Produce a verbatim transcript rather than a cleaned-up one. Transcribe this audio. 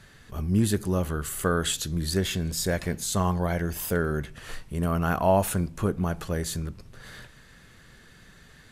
a music lover first, musician second, songwriter third, you know, and I often put my place in the